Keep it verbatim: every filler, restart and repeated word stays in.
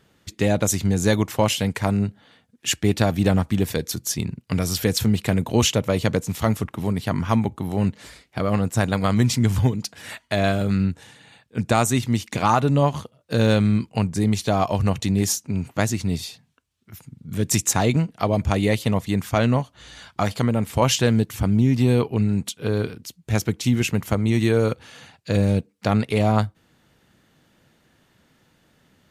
der, dass ich mir sehr gut vorstellen kann, später wieder nach Bielefeld zu ziehen. Und das ist jetzt für mich keine Großstadt, weil ich habe jetzt in Frankfurt gewohnt, ich habe in Hamburg gewohnt, ich habe auch eine Zeit lang mal in München gewohnt. Ähm, und da sehe ich mich gerade noch ähm, und sehe mich da auch noch die nächsten, weiß ich nicht, wird sich zeigen, aber ein paar Jährchen auf jeden Fall noch. Aber ich kann mir dann vorstellen, mit Familie und äh, perspektivisch mit Familie äh, dann eher